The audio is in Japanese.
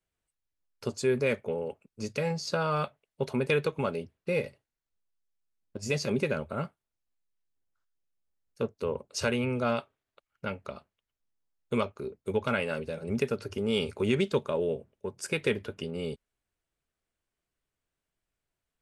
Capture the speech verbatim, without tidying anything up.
途中でこう、自転車を止めてるとこまで行って、自転車を見てたのかな。ちょっと車輪がなんかうまく動かないなみたいなので見てたときに、こう指とかをこうつけてるときに、